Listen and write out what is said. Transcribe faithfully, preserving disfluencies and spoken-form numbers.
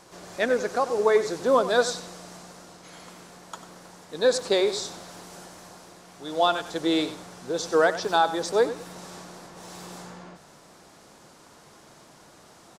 And there's a couple of ways of doing this. In this case, we want it to be this direction, obviously.